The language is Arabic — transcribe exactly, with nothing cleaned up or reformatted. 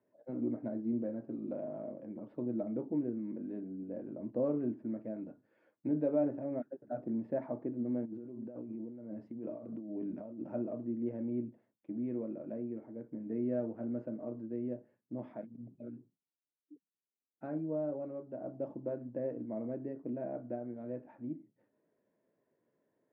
نقول لهم إحنا عايزين بيانات ال الأرصاد اللي عندكم للم لل للأمطار اللي في المكان ده، ونبدأ بقى نتعامل مع الناس بتاعة المساحة وكده إن هُم ينزلوا يبدأوا يجيبوا لنا مناسيب الأرض وال هل هل الأرض دي ليها ميل كبير والّا قليل وحاجات من ديّة، وهل مثلًا الأرض ديّة نوعها إيه مثلًا. أيوه، وأنا بابدأ أبدأ آخُد بقى الد المعلومات ديّة كلّها أبدأ أعمل عليها تحليل.